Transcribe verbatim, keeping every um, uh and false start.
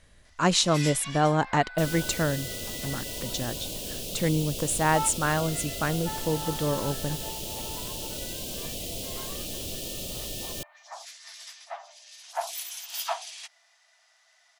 "I shall miss Bella at every turn," remarked the judge, turning with a sad smile as he finally pulled the door open.